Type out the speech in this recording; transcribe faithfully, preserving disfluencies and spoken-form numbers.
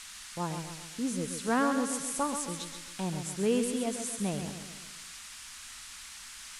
Why, he's as round as a sausage and as lazy as a snail.